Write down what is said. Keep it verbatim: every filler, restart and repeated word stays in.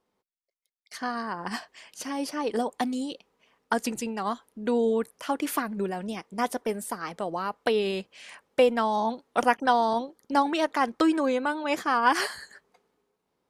ค่ะใช่ๆแล้วอันนี้เอาจริงๆเนาะดูเท่าที่ฟังดูแล้วเนี่ยน่าจะเป็นสายแบบว่าเปย์เปย์น้องรักน้องน้องมีอาการตุ้ยนุ้ยมั่งไหมคะ